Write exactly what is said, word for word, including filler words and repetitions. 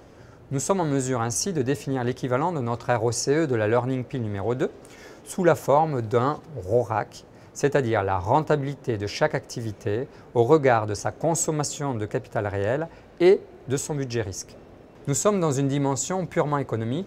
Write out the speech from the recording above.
Nous sommes en mesure ainsi de définir l'équivalent de notre R O C E de la Learning Pile numéro deux sous la forme d'un R O R A C, c'est-à-dire la rentabilité de chaque activité au regard de sa consommation de capital réel et de son budget risque. Nous sommes dans une dimension purement économique